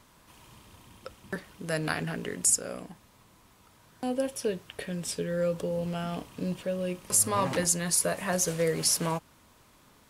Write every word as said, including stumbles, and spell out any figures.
than nine hundred, so oh, that's a considerable amount. And for like a small business that has a very small